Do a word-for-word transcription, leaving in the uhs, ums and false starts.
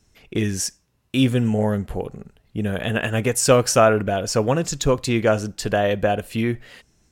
is even more important, you know, and, and I get so excited about it. So I wanted to talk to you guys today about a few